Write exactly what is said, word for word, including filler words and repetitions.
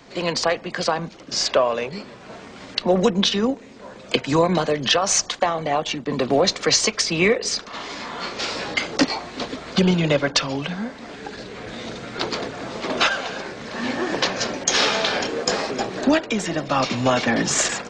thing in sight because I'm stalling. Well, wouldn't you? If your mother just found out you've been divorced for six years? You mean you never told her? What is it about mothers